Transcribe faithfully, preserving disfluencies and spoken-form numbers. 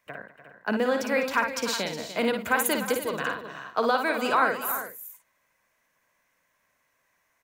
a military tactician, an impressive diplomat, a lover of the arts.